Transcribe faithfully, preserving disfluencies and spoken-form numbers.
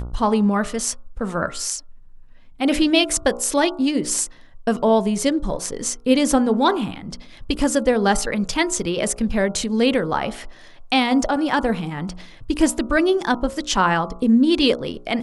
polymorphous, perverse. And if he makes but slight use of all these impulses, it is on the one hand because of their lesser intensity as compared to later life, and on the other hand because the bringing up of the child immediately and